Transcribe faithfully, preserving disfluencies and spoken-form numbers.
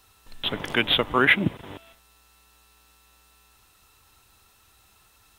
Looks like good separation.